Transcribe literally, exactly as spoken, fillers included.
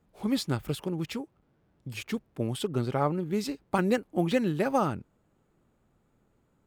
ہُمِس نفرس کُن وٕچھِو۔ یہِ چُھ پۄنسہٕ گنزراونہٕ وِزِ پننین اوٚنگجن لیوان۔